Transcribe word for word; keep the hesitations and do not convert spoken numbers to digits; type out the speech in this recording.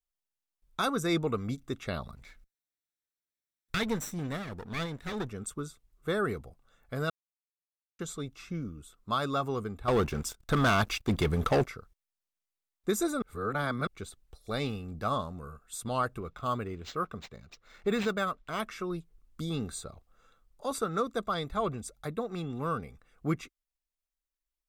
I was able to meet the challenge. I can see now that my intelligence was variable, and that I could consciously choose my level of intelligence to match the given culture. This isn't for I'm just playing dumb or smart to accommodate a circumstance. It is about actually being so. Also, note that by intelligence, I don't mean learning, which